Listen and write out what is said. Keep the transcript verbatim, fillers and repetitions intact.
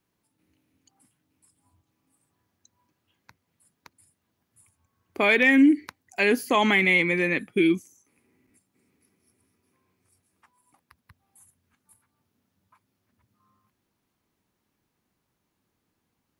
Pardon? I just saw my name and then it poof.